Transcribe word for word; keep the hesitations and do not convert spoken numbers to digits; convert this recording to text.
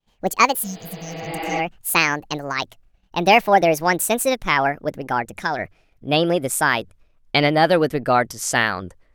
which of its color, sound, and the like. And therefore there is one sensitive power with regard to color, namely the sight, and another with regard to sound,